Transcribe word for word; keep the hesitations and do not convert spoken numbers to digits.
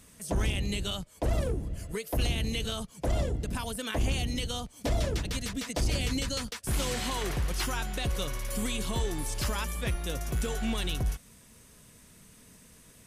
It's rare, nigga. Woo! Ric Flair, nigga. Woo! The power's in my hair, nigga. Woo! I get to beat the chair, nigga. Soho, a Tribeca, three hoes, trifecta, dope money.